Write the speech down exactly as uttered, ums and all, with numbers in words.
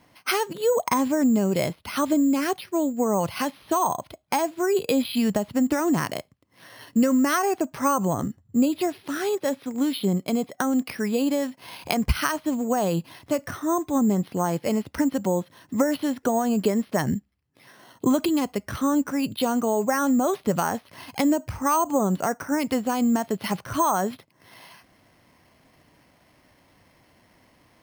Have you ever noticed how the natural world has solved every issue that's been thrown at it? No matter the problem, nature finds a solution in its own creative and passive way that complements life and its principles versus going against them. Looking at the concrete jungle around most of us and the problems our current design methods have caused,